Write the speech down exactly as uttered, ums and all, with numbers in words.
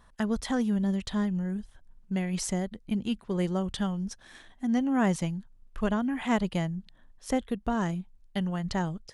"I will tell you another time, Ruth," Mary said in equally low tones, and then rising, put on her hat again, said good-bye, and went out.